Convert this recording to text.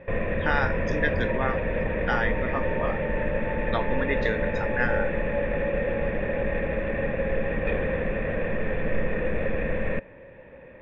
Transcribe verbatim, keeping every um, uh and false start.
ถ้าซึ่งถ้าเกิดว่าผมตายก็เท่ากับว่าเราก็ไม่ได้เจอกันครั้งหน้า